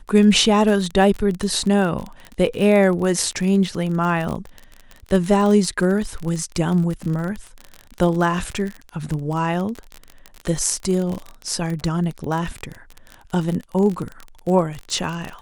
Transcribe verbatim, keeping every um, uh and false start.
Grim shadows diapered the snow. The air was strangely mild. The valley's girth was dumb with mirth, the laughter of the wild, the still, sardonic laughter of an ogre or a child.